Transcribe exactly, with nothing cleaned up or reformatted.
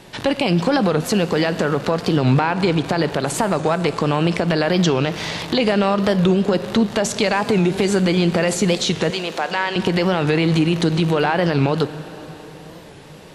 perché in collaborazione con gli altri aeroporti lombardi è vitale per la salvaguardia economica della regione. Lega Nord dunque tutta schierata in difesa degli interessi dei cittadini padani che devono avere il diritto di volare nel modo